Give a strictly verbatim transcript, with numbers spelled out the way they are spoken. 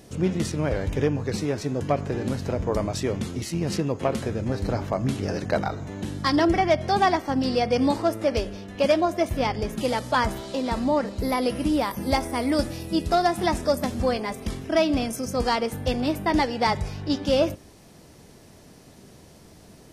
dos mil diecinueve queremos que sigan siendo parte de nuestra programación y sigan siendo parte de nuestra familia del canal. A nombre de toda la familia de Mojos T V, queremos desearles que la paz, el amor, la alegría, la salud y todas las cosas buenas reinen en sus hogares en esta Navidad y que este